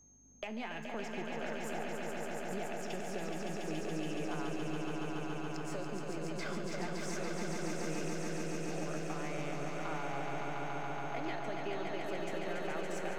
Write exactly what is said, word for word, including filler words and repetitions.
And yeah, of course people are obsessed. Yes, just so completely, um, so completely toned down, so completely horrifying. Uh, and yeah, it's like the Olympics, like, they're about